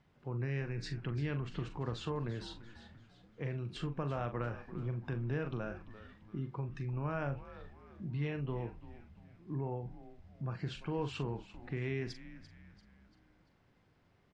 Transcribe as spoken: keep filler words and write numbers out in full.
poner en sintonía nuestros corazones en su palabra y entenderla y continuar viendo lo majestuoso que es